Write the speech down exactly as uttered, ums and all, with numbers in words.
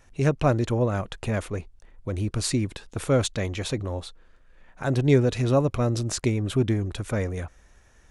He had planned it all out carefully when he perceived the first danger signals, and knew that his other plans and schemes were doomed to failure.